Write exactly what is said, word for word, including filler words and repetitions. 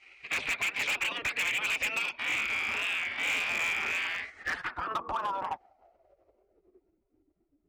Esta es la pregunta que venimos haciendo desde cuándo puedo...